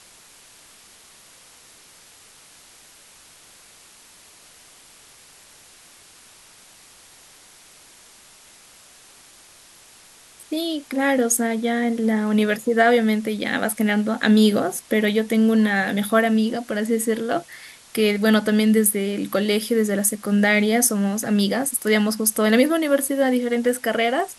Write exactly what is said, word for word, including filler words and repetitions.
Sí, claro, o sea, ya en la universidad obviamente ya vas generando amigos, pero yo tengo una mejor amiga, por así decirlo, que bueno, también desde el colegio, desde la secundaria, somos amigas, estudiamos justo en la misma universidad, diferentes carreras,